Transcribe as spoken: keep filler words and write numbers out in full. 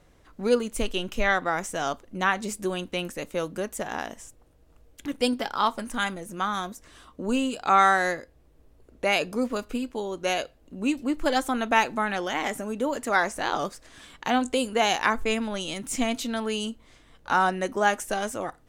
really taking care of ourselves, not just doing things that feel good to us. I think that oftentimes as moms, we are that group of people that we, we put us on the back burner last, and we do it to ourselves. I don't think that our family intentionally uh, neglects us or